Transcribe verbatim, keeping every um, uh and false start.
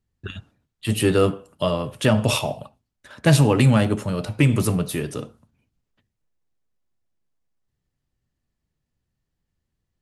就觉得呃这样不好嘛。但是我另外一个朋友他并不这么觉得。